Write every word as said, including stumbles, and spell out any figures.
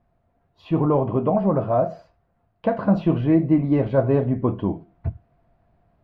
Sur l'ordre d'Enjolras, quatre insurgés délièrent Javert du poteau.